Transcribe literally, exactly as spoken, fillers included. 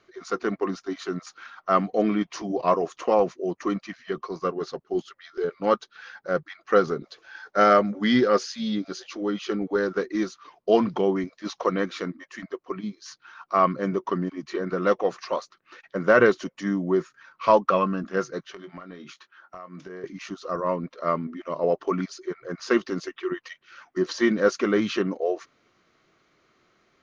in certain police stations, um, only two out of twelve or twenty vehicles that were supposed to be there not uh, being present. Um, we are seeing a situation where there is ongoing disconnection between the police um, and the community, and the lack of trust. And that has to do with how government has actually managed um, the issues around um, you know, our police and, and safety and security. We've seen escalation of